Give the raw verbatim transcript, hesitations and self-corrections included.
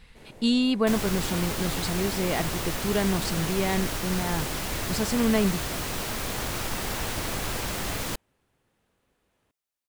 Y bueno, pues nuestro, nuestros amigos de arquitectura nos envían una, nos hacen una invitación.